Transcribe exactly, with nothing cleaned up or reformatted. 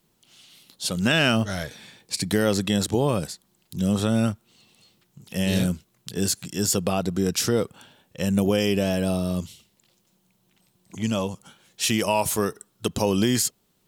So now right. it's the girls against boys. You know what I'm saying? And yeah. it's it's about to be a trip. And the way that, uh, you know, she offered the police